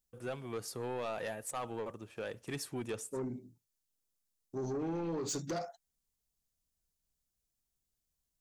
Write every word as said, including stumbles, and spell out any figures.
ذنب، بس هو يعني صعب برضه شويه. كريس وود يا اسطى. قول لي. اوه صدق.